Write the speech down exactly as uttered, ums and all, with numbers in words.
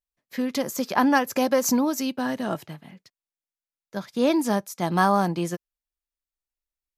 fühlte es sich an, als gäbe es nur sie beide auf der Welt. Doch jenseits der Mauern dieses